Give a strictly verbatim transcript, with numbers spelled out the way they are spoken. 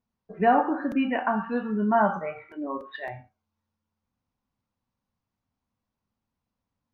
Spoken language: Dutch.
Op welke gebieden aanvullende maatregelen nodig zijn.